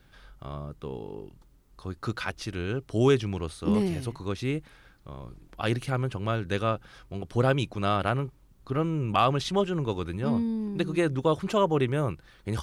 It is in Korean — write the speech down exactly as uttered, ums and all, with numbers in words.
어, 또 그 그 가치를 보호해 줌으로써 네. 계속 그것이 어, 아 이렇게 하면 정말 내가 뭔가 보람이 있구나라는 그런 마음을 심어주는 거거든요. 음. 근데 그게 누가 훔쳐가 버리면 괜히